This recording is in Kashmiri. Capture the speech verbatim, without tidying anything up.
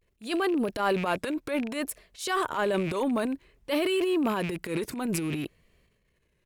یِمن مُطالباتن پیٚٹھ دِژ شاہ عالم دومن تحریری محادٕ کٔرِتھ منظوٗری۔